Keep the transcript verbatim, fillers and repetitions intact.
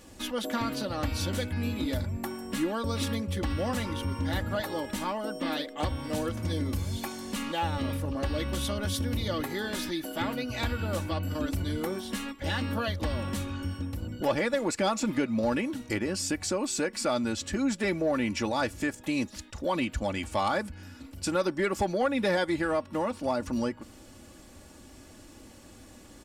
Wisconsin on Civic Media. You're listening to Mornings with Pat Kreitlow, powered by Up North News. Now, from our Lake Wissota studio, here is the founding editor of Up North News, Pat Kreitlow. Well, hey there, Wisconsin. Good morning. It is six oh six on this Tuesday morning, July fifteenth, twenty twenty-five. It's another beautiful morning to have you here up north, live from Lake